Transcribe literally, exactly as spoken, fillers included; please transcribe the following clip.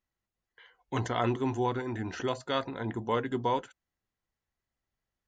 Unter anderem wurde in den Schlossgarten ein Gebäude gebaut.